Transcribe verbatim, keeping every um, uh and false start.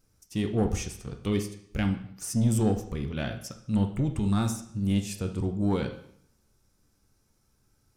общества, то есть прям с низов появляется. Но тут у нас нечто другое.